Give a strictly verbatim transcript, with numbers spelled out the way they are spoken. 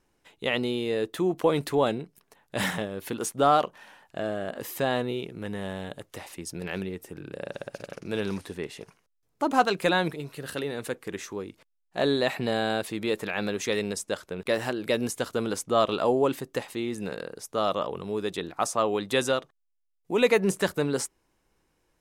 يعني اثنين نقطة واحد في الإصدار الثاني من التحفيز من عملية من الموتيفيشن. طب هذا الكلام يمكن خلينا نفكر شوي، هل إحنا في بيئة العمل وش قاعدين نستخدم؟ هل قاعد نستخدم الإصدار الأول في التحفيز، إصدار أو نموذج العصا والجزر، ولا قاعد نستخدم